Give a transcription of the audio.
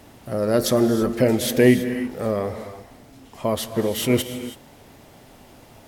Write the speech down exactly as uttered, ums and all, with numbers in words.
Uh, that's under the Penn State uh, hospital system.